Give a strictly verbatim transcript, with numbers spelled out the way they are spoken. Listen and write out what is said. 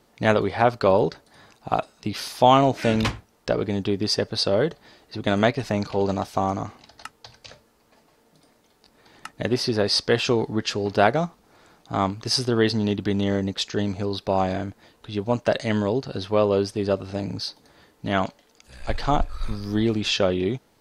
Now that we have gold, uh, the final thing that we're going to do this episode is we're going to make a thing called an Athana. Now this is a special ritual dagger. Um, this is the reason you need to be near an extreme hills biome, because you want that emerald as well as these other things. Now I can't really show you